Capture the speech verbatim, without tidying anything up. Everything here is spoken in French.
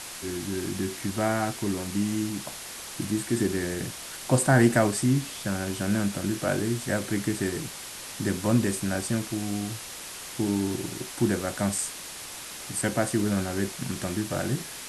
de, de, de Cuba, Colombie. Ils disent que c'est des... Costa Rica aussi, j'en ai entendu parler. J'ai appris que c'est des bonnes destinations pour, pour, pour les vacances. Je ne sais pas si vous en avez entendu parler.